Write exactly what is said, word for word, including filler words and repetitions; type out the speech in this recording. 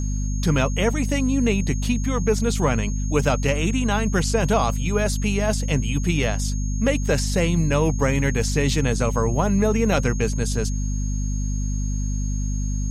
To mail everything you need to keep your business running with up to eighty-nine percent off U S P S and U P S. Make the same no-brainer decision as over one million other businesses.